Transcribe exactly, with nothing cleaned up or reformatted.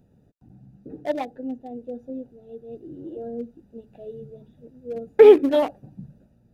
Hola, ¿cómo están? Yo soy Snyder y hoy me caí del río. No.